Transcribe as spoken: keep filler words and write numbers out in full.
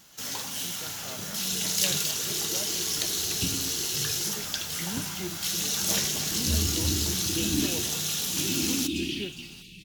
Büyük gelişimi, büyük gelişimi olan,